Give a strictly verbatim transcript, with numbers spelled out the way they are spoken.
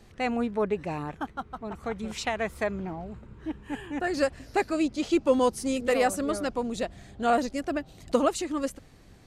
To je můj bodyguard, on chodí všade se mnou. Takže takový tichý pomocník, který no, asi moc nepomůže. No ale řekněte mi, tohle všechno vy jste